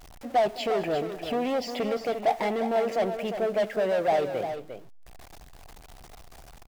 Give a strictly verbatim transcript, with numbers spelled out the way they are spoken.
by children curious to look at the animals and people that were arriving.